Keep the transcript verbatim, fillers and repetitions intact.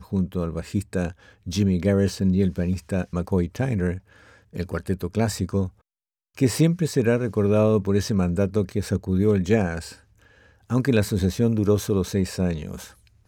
junto al bajista Jimmy Garrison y el pianista McCoy Tyner, el cuarteto clásico, que siempre será recordado por ese mandato que sacudió el jazz, aunque la asociación duró solo seis años.